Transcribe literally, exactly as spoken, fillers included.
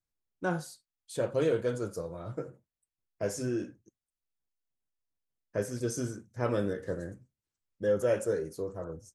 那小朋友跟着走吗？还是还是就是他们可能留在这里做他们？